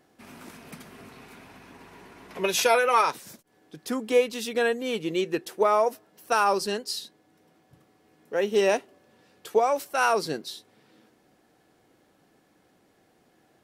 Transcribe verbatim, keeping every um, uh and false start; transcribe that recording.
I'm going to shut it off. The two gauges you're going to need, you need the twelve thousandths right here, twelve thousandths.